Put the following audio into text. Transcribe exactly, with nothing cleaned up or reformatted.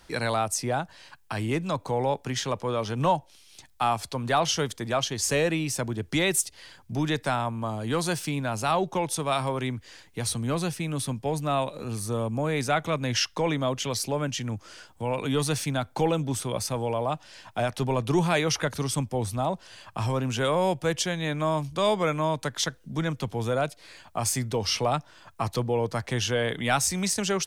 relácia a jedno kolo prišiel a povedal, že no, a v tom ďalšej, v tej ďalšej sérii sa bude piecť, bude tam Jozefína Záukolcová, hovorím, ja som Jozefínu som poznal z mojej základnej školy, ma učila slovenčinu, Jozefína Kolembusová sa volala a ja to bola druhá Jožka, ktorú som poznal a hovorím, že o, pečenie, no dobre, no tak však budem to pozerať, asi došla a to bolo také, že ja si myslím, že už